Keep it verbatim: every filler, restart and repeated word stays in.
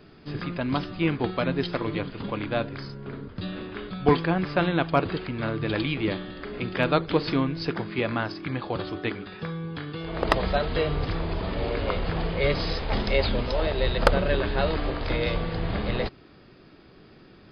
necesitan más tiempo para desarrollar sus cualidades. Volcán sale en la parte final de la lidia. En cada actuación se confía más y mejora su técnica. Lo importante eh, es eso, ¿no? El, el estar relajado, porque el